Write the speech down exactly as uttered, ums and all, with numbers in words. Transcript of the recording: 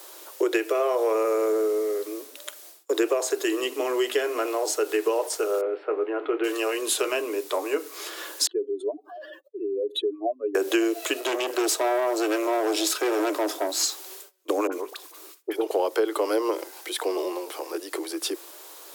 Au départ, euh, au départ c'était uniquement le week-end. Maintenant, ça déborde. Ça, ça va bientôt devenir une semaine, mais tant mieux, parce qu'il y a besoin. Et actuellement, bah, il y a deux, plus de deux mille deux cents événements enregistrés rien qu'en France, dont le nôtre. Et donc on rappelle quand même, puisqu'on on, enfin, on a dit que vous étiez